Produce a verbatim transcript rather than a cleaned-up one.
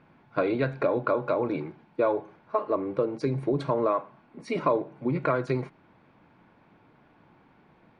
喺一九九九年由克林頓政府創立之後，每一屆政府